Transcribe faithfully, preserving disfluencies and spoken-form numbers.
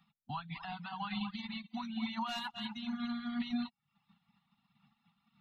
ولأبويه لكل واحد منهم